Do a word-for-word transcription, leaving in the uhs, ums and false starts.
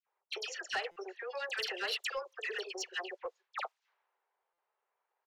In dieser Zeit wurden Führungen durch den Leuchtturm und über die Insel angeboten.